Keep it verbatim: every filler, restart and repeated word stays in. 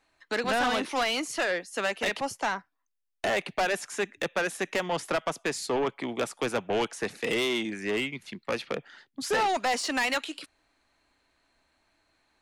Agora que você não, é um influencer, você vai querer é que, postar. É, que parece que você, é, parece que você quer mostrar pras pessoas que, as coisas boas que você fez, e aí, enfim, pode... Não sei. Não, o Best Nine é o que...